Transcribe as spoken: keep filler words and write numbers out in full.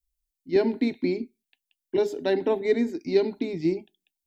M T P plus diameter of gear is M T G